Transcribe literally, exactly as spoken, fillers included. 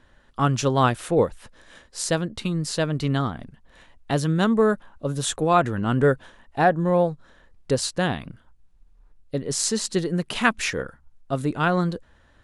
On July fourth, seventeen seventy-nine, as a member of the squadron under Admiral d'Estaing, it assisted in the capture of the island